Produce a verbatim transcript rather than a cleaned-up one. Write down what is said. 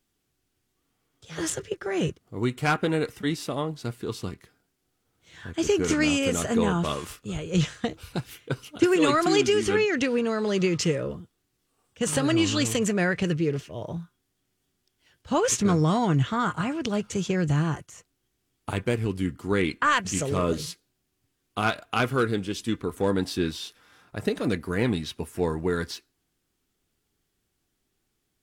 Yeah, this would be great. Are we capping it at three songs? That feels like... I think three is enough. Above. Yeah, yeah. yeah. feel, do we normally like do three, even... or do we normally do two? Because someone usually know. sings "America the Beautiful." Post Malone, huh? I would like to hear that. I bet he'll do great. Absolutely. Because I I've heard him just do performances. I think on the Grammys before, where it's